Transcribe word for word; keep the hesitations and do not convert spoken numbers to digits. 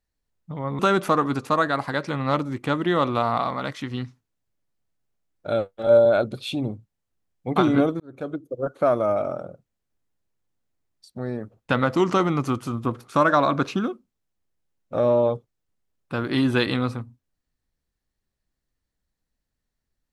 والله طيب، بتتفرج بتتفرج على حاجات ليوناردو دي كابريو ولا مالكش فيه؟ آه آه، الباتشينو. ممكن الب... ليوناردو دي كابريو اتفرجت على، اسمه ايه؟ طب ما تقول طيب، انت بت- بت- بتتفرج على الباتشينو؟ اه. طب ايه زي ايه مثلا؟